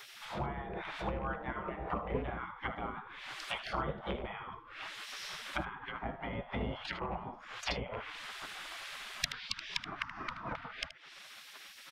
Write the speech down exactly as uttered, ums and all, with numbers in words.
when we were down in Bermuda, I got a great email that I had made the Journal team.